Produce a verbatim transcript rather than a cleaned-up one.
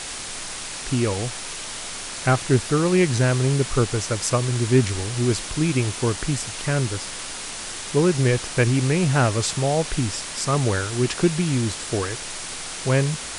P O After thoroughly examining the purpose of some individual who is pleading for a piece of canvas, will admit that he may have a small piece somewhere which could be used for it, when,